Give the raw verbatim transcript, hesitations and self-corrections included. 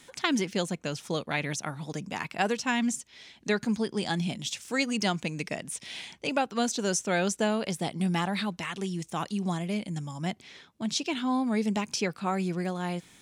Sometimes it feels like those float riders are holding back. Other times, they're completely unhinged, freely dumping the goods. The thing about most of those throws, though, is that no matter how badly you thought you wanted it in the moment, once you get home or even back to your car, you realize